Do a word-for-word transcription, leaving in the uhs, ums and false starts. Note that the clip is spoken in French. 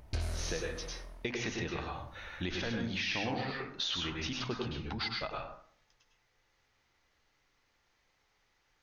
sept, et cetera. Les familles changent sous les titres qui ne bougent pas.